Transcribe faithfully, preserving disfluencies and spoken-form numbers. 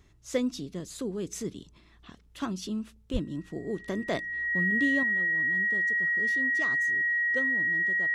升级的数位治理、创新便民服务等等，我们利用了我们的这个核心价值跟我们这个